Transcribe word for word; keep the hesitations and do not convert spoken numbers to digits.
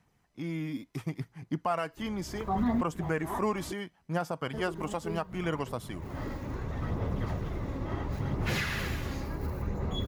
η, η, η παρακίνηση προς την περιφρούρηση μιας απεργίας μπροστά σε μια πύλη εργοστασίου.